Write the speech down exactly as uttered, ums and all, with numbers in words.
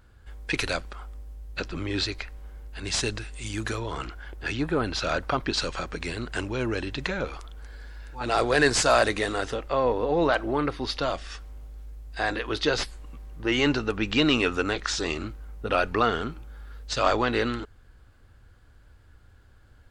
pick it up at the music, and he said, you go on. Now you go inside, pump yourself up again, and we're ready to go. Wow. And I went inside again, I thought, oh, all that wonderful stuff. And it was just the into the beginning of the next scene that I'd blown. So I went in.